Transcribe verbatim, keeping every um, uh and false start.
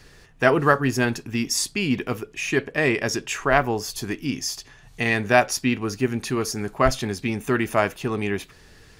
That would represent the speed of ship A as it travels to the east, and that speed was given to us in the question as being thirty-five kilometers.